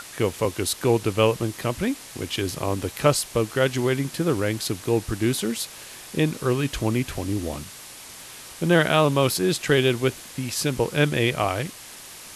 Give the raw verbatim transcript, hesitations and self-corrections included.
GoldFocus Gold Development Company, which is on the cusp of graduating to the ranks of gold producers in early twenty twenty-one. Minera Alamos is traded with the symbol M A I